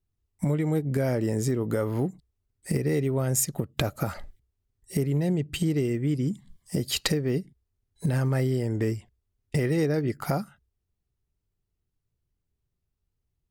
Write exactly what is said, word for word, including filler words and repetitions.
mulimu eggaali enzirugavu era eri wansi ku ttaka. Erina emipiira ebiri, ekitebe n'amayembe era erabika